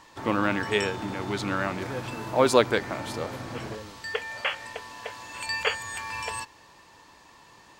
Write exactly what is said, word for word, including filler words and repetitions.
going around your head, you know, whizzing around you. Yeah, sure. I always like that kind of stuff.